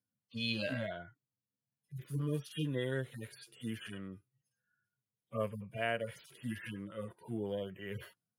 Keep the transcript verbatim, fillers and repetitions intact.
Yeah. yeah. It's the most generic execution of a bad execution of a cool idea.